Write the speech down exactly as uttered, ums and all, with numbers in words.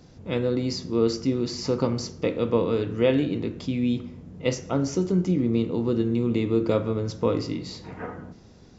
analysts were still circumspect about a rally in the kiwi as uncertainty remained over the new Labour government's policies